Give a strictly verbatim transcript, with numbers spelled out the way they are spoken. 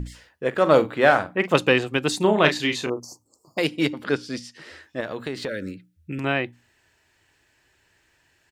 Dat kan ook, ja. Ik was bezig met de Snorlax research. Ja, precies. Ja, ook geen shiny. Nee.